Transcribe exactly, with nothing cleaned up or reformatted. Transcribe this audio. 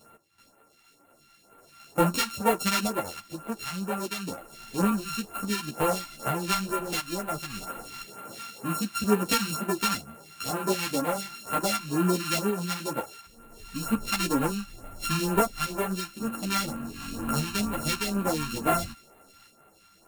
본격수가 지나다가 북극 항공호전도 오는 이십칠 일부터 방송제로하기에 나섭니다. 이십칠 일부터 이십 일까지 항공호전은 바다 물놀이장을 운영되고 이십칠 일에는 시민과 관광객들이 참여하는 강동 해변가이드가